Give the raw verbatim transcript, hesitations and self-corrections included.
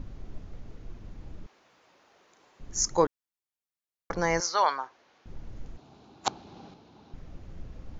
Скользкая зона.